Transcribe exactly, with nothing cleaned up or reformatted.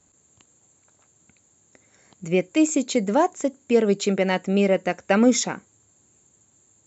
две тысячи двадцать первый чемпионат мира токтамыша